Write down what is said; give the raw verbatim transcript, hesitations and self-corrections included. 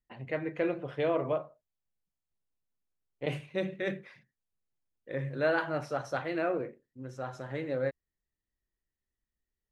احنا كنا بنتكلم في خيار بقى. لا لا، احنا مصحصحين قوي، مصحصحين يا باشا.